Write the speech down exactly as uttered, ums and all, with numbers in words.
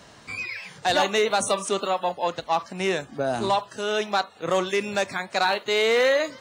อะไรนี่มาสมสุดเราบองโอนตึกออกเนี่ยลอบเคยมาโรลินในขังกระไรเต้